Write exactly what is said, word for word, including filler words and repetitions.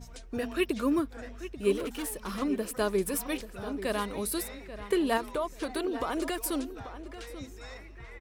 مےٚ پھٔٹۍ گُمہٕ ییٚلہ أکس اہم دستاویزس پیٹھ کٲم کران اوسس تہٕ لیپ ٹاپ ہیوٚتن بنٛد گژھُن۔